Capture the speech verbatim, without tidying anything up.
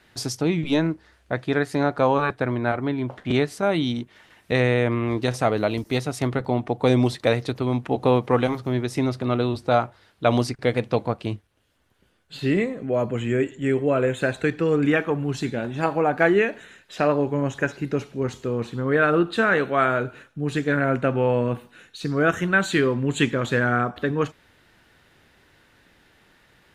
Pues estoy bien. Aquí recién acabo de terminar mi limpieza y em, ya sabes, la limpieza siempre con un poco de música. De hecho, tuve un poco de problemas con mis vecinos que no les gusta la música que toco aquí. Sí, buah, pues yo, yo igual, eh, o sea, estoy todo el día con música. Si salgo a la calle, salgo con los casquitos puestos. Si me voy a la ducha, igual, música en el altavoz. Si me voy al gimnasio, música, o sea, tengo